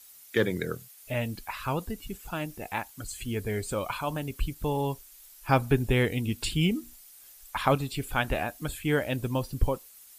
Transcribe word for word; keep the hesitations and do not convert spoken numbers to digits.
getting there. And how did you find the atmosphere there? So how many people have been there in your team? How did you find the atmosphere? And the most important